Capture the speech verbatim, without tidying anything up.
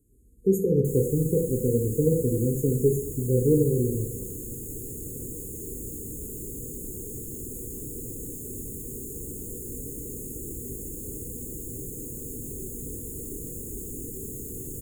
Esta adaptación fue protagonizada por Iván Sánchez y Gabriela Bolaños.